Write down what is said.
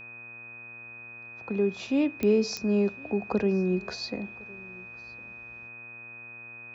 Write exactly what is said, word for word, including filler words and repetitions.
включи песни кукрыниксы